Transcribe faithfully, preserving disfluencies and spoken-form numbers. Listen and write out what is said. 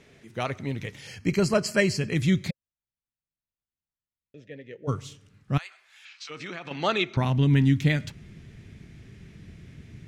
You've got to communicate. Because let's face it, if you can't, it's going to get worse, right? So if you have a money problem and you can't